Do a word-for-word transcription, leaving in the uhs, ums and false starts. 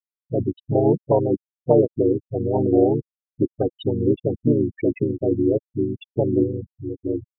that is small solid fireplace on one wall, reflecting recently stretching by the upbeat standing in the place.